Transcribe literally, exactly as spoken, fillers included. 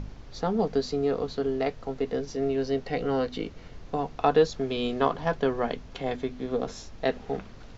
Some of the seniors also lack confidence in using technology, while others may not have the right caregivers at home.